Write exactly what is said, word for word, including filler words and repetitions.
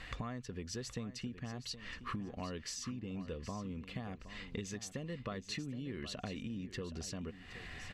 Compliance of existing T PAPs who are exceeding the volume cap is extended by two years, that is till December.